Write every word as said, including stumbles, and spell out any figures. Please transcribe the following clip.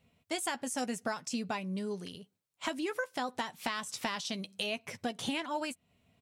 This episode is brought to you by Nuuly. Have you ever felt that fast fashion ick, but can't always